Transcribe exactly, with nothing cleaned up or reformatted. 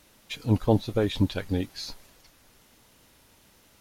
and conservation techniques.